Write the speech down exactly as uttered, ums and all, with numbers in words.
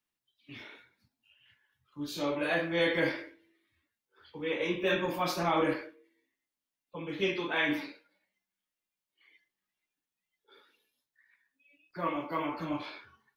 Goed zo, blijven werken. Probeer één tempo vast te houden. Van begin tot eind. Kom op, kom op, kom op.